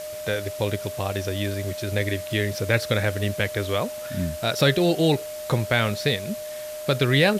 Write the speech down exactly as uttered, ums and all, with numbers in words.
the, the political parties are using, which is negative gearing. So that's going to have an impact as well. Mm. Uh, so it all, all compounds in. But the reality